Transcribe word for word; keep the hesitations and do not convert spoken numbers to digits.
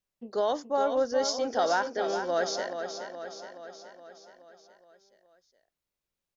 گاو بار گذاشتین تا وقتمون باشه.